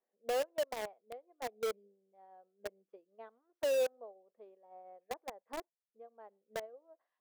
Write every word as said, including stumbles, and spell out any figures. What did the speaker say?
Nếu như mà nếu như mà nhìn, ờ, mình chỉ ngắm sương mù thì là rất là thích, nhưng mà nếu